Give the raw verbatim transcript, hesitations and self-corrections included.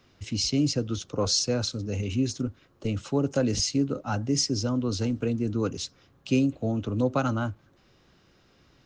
A eficiência dos processos de registro tem fortalecido a decisão dos empreendedores, que encontram no Paraná